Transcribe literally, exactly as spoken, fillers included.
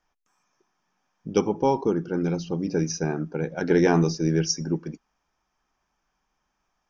Dopo poco riprende la sua vita di sempre, aggregandosi a diversi gruppi di